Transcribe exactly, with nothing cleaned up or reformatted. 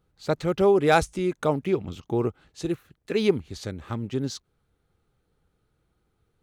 ستَہٲٹھو ریاستی کاونٹیو منٛزٕ کوٚر صرف ترٛیٚیِم حصن ہم جنس